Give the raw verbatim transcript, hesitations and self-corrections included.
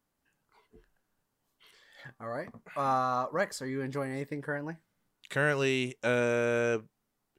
All right. Uh, Rex, are you enjoying anything currently? Currently, uh,